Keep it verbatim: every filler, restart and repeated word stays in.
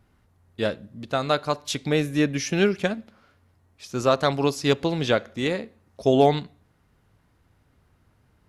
Ya bir tane daha kat çıkmayız diye düşünürken işte zaten burası yapılmayacak diye kolon